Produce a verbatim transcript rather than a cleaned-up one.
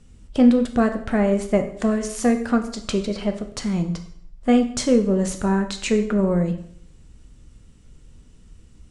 Kindled by the praise that those so constituted have obtained, they too will aspire to true glory.